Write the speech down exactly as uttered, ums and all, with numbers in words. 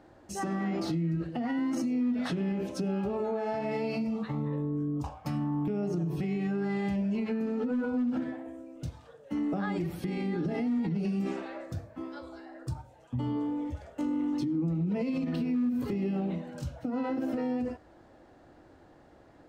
Beside you as you drift away, 'cause I'm feeling you. Are you feeling me? Do I make you feel perfect?